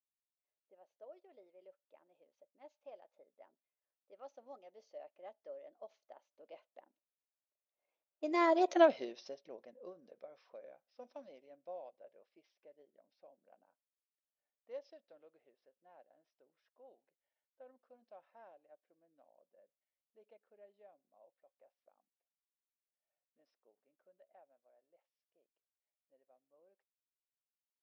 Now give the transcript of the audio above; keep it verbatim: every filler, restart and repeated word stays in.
Det var stoj och liv i luckan i huset mest hela tiden. Det var så många besökare att dörren oftast stod öppen. I närheten av huset låg en underbar sjö som familjen badade och fiskade i om somrarna. Dessutom låg huset nära en stor skog där de kunde ta härliga promenader, leka kurragömma och plocka svamp. Men skogen kunde även vara läskig när det var mörkt